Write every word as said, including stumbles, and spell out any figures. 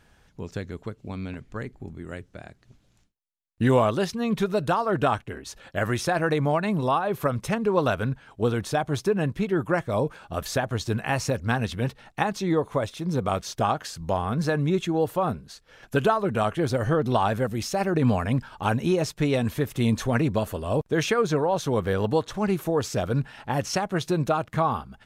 We'll take a quick one-minute break. We'll be right back. You are listening to The Dollar Doctors, every Saturday morning live from ten to eleven. Willard Saperston and Peter Greco of Saperston Asset Management answer your questions about stocks, bonds, and mutual funds. The Dollar Doctors are heard live every Saturday morning on E S P N fifteen twenty Buffalo. Their shows are also available twenty-four seven at saperston dot com.